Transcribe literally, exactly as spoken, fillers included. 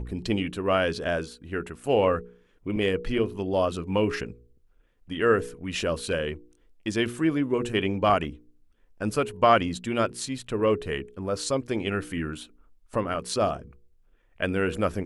continue to rise as heretofore, we may appeal to the laws of motion. The earth, we shall say, is a freely rotating body, and such bodies do not cease to rotate unless something interferes from outside, and there is nothing